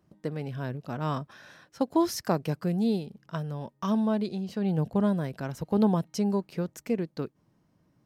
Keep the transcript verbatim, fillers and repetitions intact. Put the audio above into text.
って目に入るから、そこしか逆にあのあんまり印象に残らないから、そこのマッチングを気をつけると